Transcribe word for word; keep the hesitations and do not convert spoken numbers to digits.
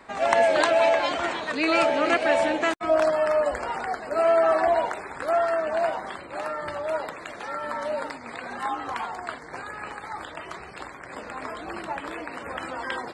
Lili, no representa.